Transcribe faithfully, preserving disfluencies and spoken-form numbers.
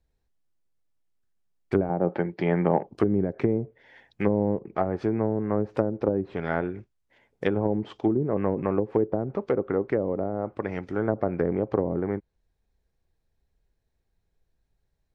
Claro, te entiendo. Pues mira que no, a veces no, no es tan tradicional el homeschooling, o no, no lo fue tanto, pero creo que ahora, por ejemplo, en la pandemia probablemente